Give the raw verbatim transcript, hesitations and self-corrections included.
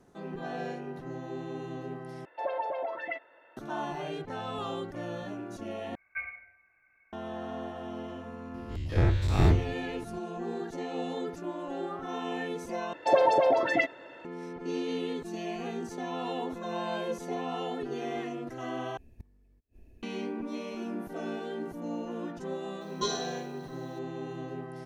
门徒海到更前，耶稣救主爱笑，一见小孩笑颜开，殷殷吩咐众门徒。